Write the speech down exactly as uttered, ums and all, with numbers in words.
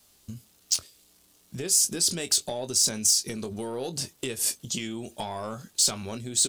This, this makes all the sense in the world if you are someone who